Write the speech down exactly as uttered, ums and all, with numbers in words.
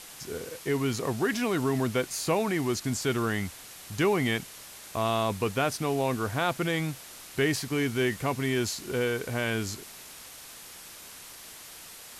Uh, it was originally rumored that Sony was considering doing it, uh, but that's no longer happening. Basically, the company is uh, has